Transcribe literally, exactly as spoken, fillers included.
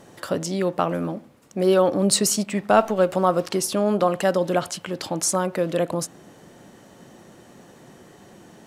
mercredi au Parlement. Mais on, on ne se situe pas, pour répondre à votre question, dans le cadre de l'article trente-cinq de la Constitution.